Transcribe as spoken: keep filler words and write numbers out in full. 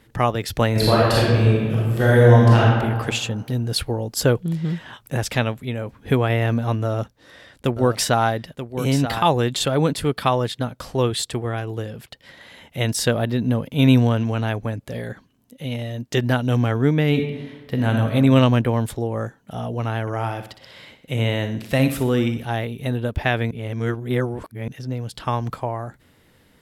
Probably explains why it took me a very long time to be a Christian in this world. So mm-hmm. that's kind of, you know, who I am on the the work uh, side. The work in side. college, so I went to a college not close to where I lived. And so I didn't know anyone when I went there, and did not know my roommate, did not know anyone on my dorm floor uh, when I arrived. And thankfully, I ended up having, and we were, his name was Tom Carr.